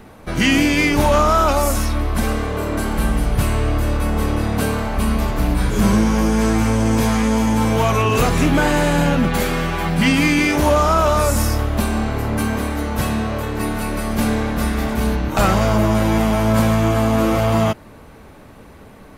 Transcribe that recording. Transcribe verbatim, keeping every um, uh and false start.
He was ooh, what a lucky man he was. Ah.